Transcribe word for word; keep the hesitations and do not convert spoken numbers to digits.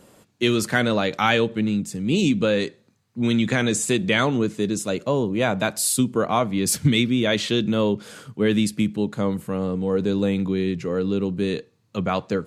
it was kind of like eye-opening to me. But when you kind of sit down with it, it's like, oh, yeah, that's super obvious. Maybe I should know where these people come from or their language or a little bit about their